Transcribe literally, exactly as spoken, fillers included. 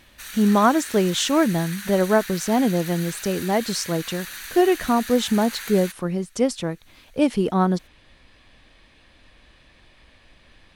He modestly assured them that a representative in the state legislature could accomplish much good for his district if he honestly